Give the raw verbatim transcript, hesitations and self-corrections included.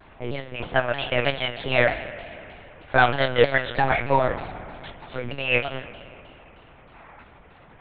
using some of the images here from the different stock boards for the